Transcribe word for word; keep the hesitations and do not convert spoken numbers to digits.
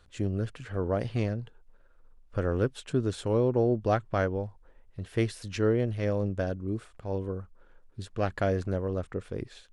June lifted her right hand, put her lips to the soiled old black Bible, and faced the jury and Hale and Bad Ruth Pulver, whose black eyes never left her face.